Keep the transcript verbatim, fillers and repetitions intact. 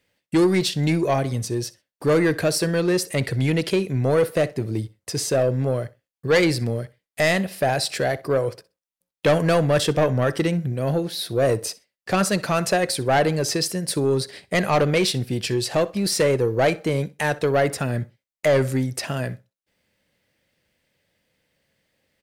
You'll reach new audiences, grow your customer list, and communicate more effectively to sell more, raise more, and fast-track growth. Don't know much about marketing? No sweat. Constant Contact's writing assistant tools and automation features help you say the right thing at the right time every time.